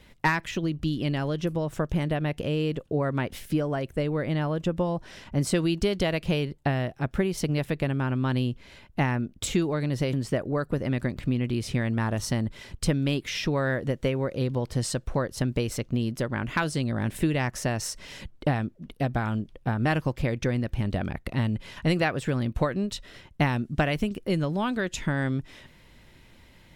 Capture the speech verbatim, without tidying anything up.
actually be ineligible for pandemic aid or might feel like they were ineligible. And so we did dedicate a, a pretty significant amount of money um, to organizations that work with immigrant communities here in Madison to make sure that they were able to support some basic needs around housing, around food access, um, about uh, medical care during the pandemic. And I think that was really important. Um, but I think in the longer term,